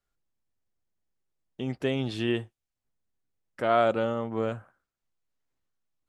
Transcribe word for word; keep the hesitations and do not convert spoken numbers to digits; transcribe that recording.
Entendi. Caramba.